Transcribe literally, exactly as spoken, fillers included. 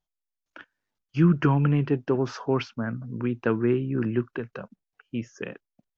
"You dominated those horsemen with the way you looked at them," he said.